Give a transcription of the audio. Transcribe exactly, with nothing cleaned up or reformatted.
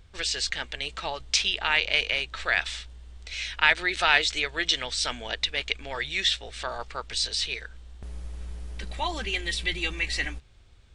services company called T I A A C R E F. I've revised the original somewhat to make it more useful for our purposes here. The quality in this video makes it important